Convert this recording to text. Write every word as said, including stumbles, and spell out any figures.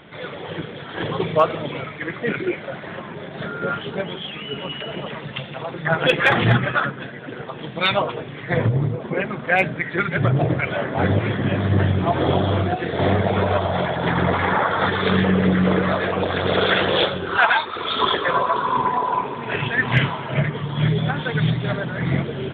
Freno, freno cazzo che non è